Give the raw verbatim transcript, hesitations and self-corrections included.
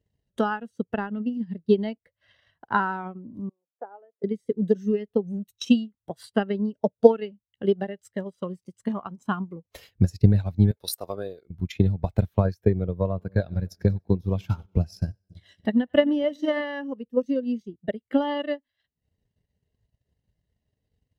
tvár sopránových hrdinek a stále tedy si udržuje to vůdčí postavení opory libereckého solistického ansámblu. Mezi těmi hlavními postavami Bucciniho Butterfly jste jmenovala také amerického konzula Sharplesse. Tak na premiéře ho vytvořil Jiří Brickler.